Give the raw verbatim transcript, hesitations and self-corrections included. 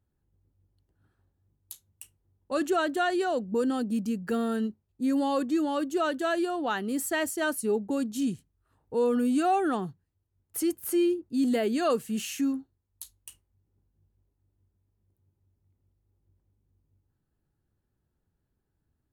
Ojú ọjọ́ yóò gbóná gidi gan-an, ìwọ̀n òdiwọ̀n ojú ọjọ́ yóò wà ní Celsius ogójì, oòrùn yóò ràn títí ilẹ̀ yóò fi ṣú.